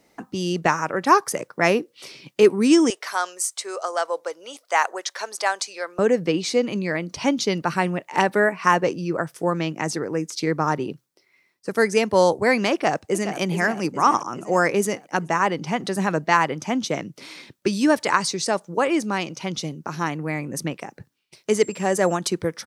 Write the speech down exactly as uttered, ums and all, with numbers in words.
be bad or toxic, right? It really comes to a level beneath that, which comes down to your motivation and your intention behind whatever habit you are forming as it relates to your body. So for example, wearing makeup isn't makeup, inherently isn't, wrong isn't, or isn't a bad intent, doesn't have a bad intention. But you have to ask yourself, what is my intention behind wearing this makeup? Is it because I want to portray